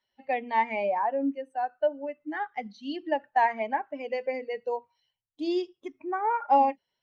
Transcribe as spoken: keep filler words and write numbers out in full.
करना है यार उनके साथ, तो वो इतना अजीब लगता है ना पहले-पहले तो, कि कितना अ,